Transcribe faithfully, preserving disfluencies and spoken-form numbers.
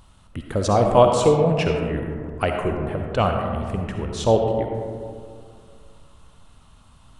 Because I thought so much of you, I couldn't have done anything to insult you.